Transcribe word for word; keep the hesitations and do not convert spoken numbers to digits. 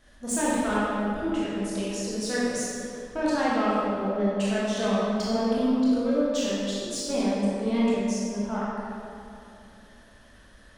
The sight brought more punctured mistakes to the surface, but I got over them and trudged on until I came to the little church that stands at the entrance to the park.